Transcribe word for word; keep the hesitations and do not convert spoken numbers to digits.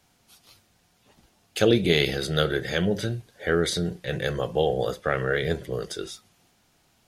Kelly Gay has noted Hamilton, Harrison, and Emma Bull as primary influences.